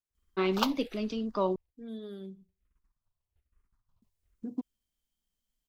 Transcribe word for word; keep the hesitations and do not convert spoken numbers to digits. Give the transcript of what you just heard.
Mài miếng thịt lên trên cùng. Ừ.